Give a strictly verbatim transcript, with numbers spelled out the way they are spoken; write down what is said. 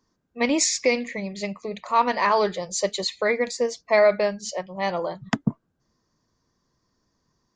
Many skin creams include common allergens such as fragrances, parabens, and lanolin.